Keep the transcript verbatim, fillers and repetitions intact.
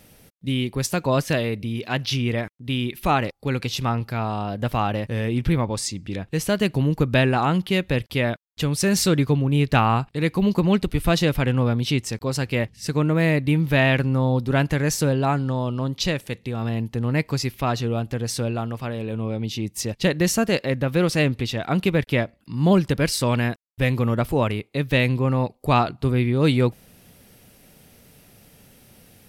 di questa cosa è di agire, di fare quello che ci manca da fare eh, il prima possibile. L'estate è comunque bella anche perché c'è un senso di comunità ed è comunque molto più facile fare nuove amicizie, cosa che secondo me d'inverno, durante il resto dell'anno non c'è effettivamente, non è così facile durante il resto dell'anno fare le nuove amicizie. Cioè d'estate è davvero semplice, anche perché molte persone vengono da fuori e vengono qua dove vivo io.